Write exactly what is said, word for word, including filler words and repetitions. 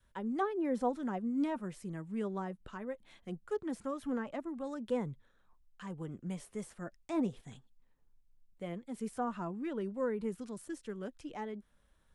I'm nine years old and I've never seen a real live pirate, and goodness knows when I ever will again. I wouldn't miss this for anything." Then, as he saw how really worried his little sister looked, he added,